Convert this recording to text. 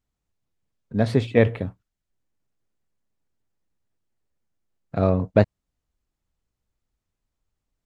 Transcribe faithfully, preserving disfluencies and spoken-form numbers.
نفس الشركة. اه بس.